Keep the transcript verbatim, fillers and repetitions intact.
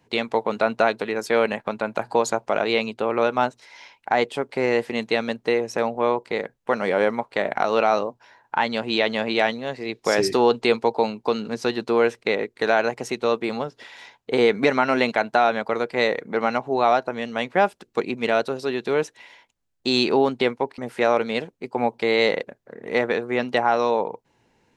tiempo con tantas actualizaciones, con tantas cosas para bien y todo lo demás, ha hecho que definitivamente sea un juego que, bueno, ya vemos que ha durado años y años y años y pues Sí, tuvo un tiempo con, con esos youtubers que, que la verdad es que sí todos vimos. Eh, mi hermano le encantaba, me acuerdo que mi hermano jugaba también Minecraft pues, y miraba a todos esos youtubers y hubo un tiempo que me fui a dormir y como que eh, habían dejado